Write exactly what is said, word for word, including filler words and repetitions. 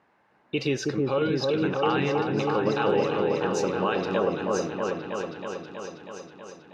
It is composed of an iron and nickel alloy and some light elements.